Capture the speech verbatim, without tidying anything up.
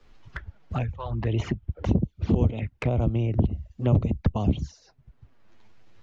I found the recipe for a caramel nougat bars.